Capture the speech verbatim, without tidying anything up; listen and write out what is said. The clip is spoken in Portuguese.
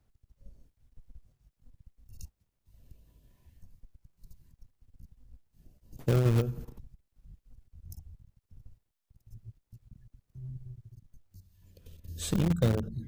Uhum. Sim, cara.